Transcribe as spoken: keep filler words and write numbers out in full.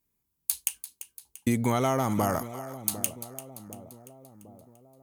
Igun aláràǹbarà.